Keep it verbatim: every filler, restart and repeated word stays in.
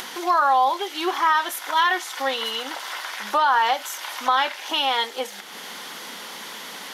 world, you have a splatter screen, but my pan is